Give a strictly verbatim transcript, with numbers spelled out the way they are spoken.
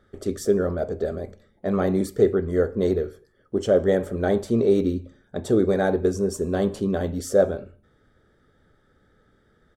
tick syndrome epidemic, and my newspaper, New York Native, which I ran from nineteen eighty until we went out of business in nineteen ninety-seven.